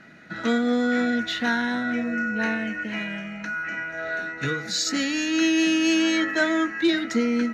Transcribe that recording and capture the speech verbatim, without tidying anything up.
a child like that, you'll see the beauty